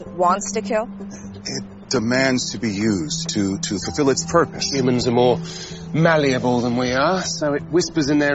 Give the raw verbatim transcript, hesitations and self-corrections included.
wants to kill? It demands to be used to, to fulfill its purpose. Humans are more malleable than we are, so it whispers in their